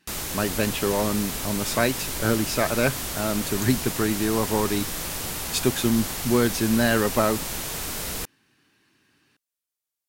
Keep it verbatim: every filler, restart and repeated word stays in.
Might venture on on the site early Saturday um, to read the preview. I've already stuck some words in there about